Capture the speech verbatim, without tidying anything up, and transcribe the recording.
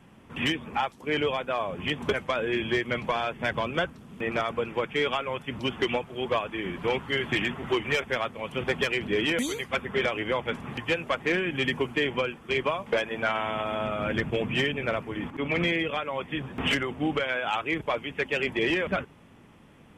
Juste après le radar, juste même pas, les même pas cinquante mètres, il y a une bonne voiture, il ralentit brusquement pour regarder. Donc euh, c'est juste pour prévenir, faire attention à ce qui arrive derrière. Oui. On ne connaît pas ce qui est arrivé en fait. Ils viennent passer, l'hélicoptère vole très bas, ben, il y a les pompiers, il y a la police. Tout le monde ralentit sur le coup, ben, arrive pas vite ce qui arrive derrière. Ça,